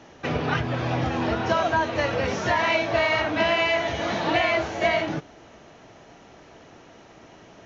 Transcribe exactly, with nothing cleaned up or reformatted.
Totdat het er zijn.